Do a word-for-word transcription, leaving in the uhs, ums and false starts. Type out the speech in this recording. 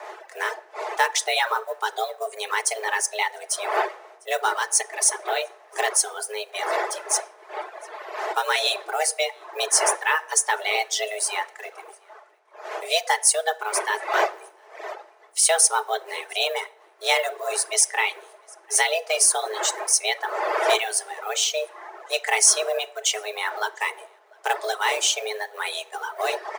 окна, так что я могу подолгу внимательно разглядывать его, любоваться красотой грациозной белой птицы. По моей просьбе медсестра оставляет жалюзи открытыми. Вид отсюда просто отвратный. Все свободное время я любуюсь бескрайней, залитой солнечным светом, березовой рощей и красивыми кучевыми облаками, проплывающими над моей головой